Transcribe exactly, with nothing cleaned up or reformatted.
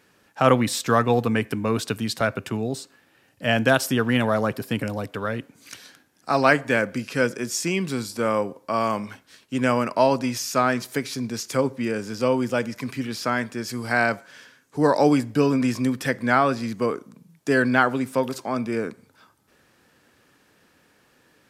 How do we struggle to make the most of these type of tools? And that's the arena where I like to think and I like to write. I like that because it seems as though, um, you know, in all these science fiction dystopias, there's always like these computer scientists who have, who are always building these new technologies, but they're not really focused on the